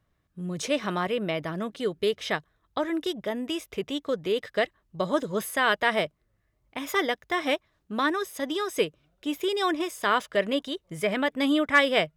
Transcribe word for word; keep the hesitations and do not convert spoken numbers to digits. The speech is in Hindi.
मुझे हमारे मैदानों की उपेक्षा और उनकी गंदी स्थिति को देखकर बहुत गुस्सा आता है। ऐसा लगता है मानो सदियों से किसी ने उन्हें साफ करने की ज़हमत नहीं उठाई है।